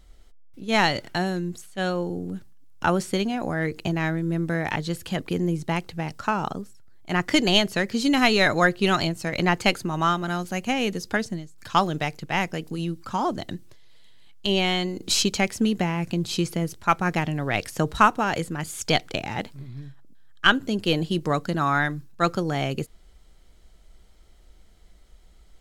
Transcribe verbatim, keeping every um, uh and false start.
Yeah. Um. So I was sitting at work, and I remember I just kept getting these back-to-back calls, and I couldn't answer because you know how you're at work, you don't answer. And I text my mom, and I was like, hey, this person is calling back-to-back. Like, will you call them? And she texts me back, and she says, Papa got in a wreck. So Papa is my stepdad. Mm-hmm. I'm thinking he broke an arm, broke a leg.